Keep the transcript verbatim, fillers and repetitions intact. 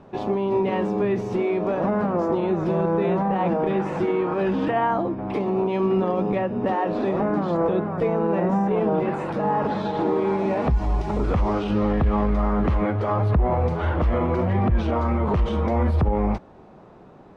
Меня спасибо, снизу ты так красиво, жалко немного даже, что ты на семь лет старше. Завожу ее на огромный танцпол, в моем руке бежал, хочет мой ствол.